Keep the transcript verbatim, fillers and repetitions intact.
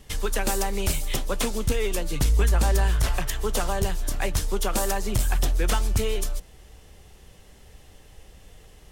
Uchagalani wathukutela nje kwenzakala uchakala ay uchakalazi bebangithe